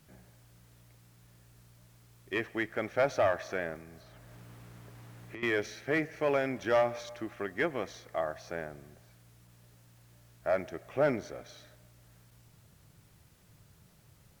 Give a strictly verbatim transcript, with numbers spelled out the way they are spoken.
If we confess our sins, he is faithful and just to forgive us our sins and to cleanse us